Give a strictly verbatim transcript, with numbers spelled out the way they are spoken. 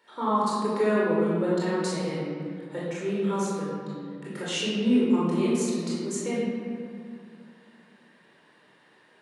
Heart of the girl woman went out to him, her dream husband, because she knew on the instant it was him.